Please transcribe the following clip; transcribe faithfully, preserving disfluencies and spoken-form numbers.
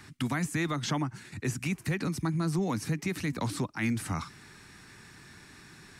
Du weißt selber, schau mal, es geht, fällt uns manchmal so, es fällt dir vielleicht auch so einfach.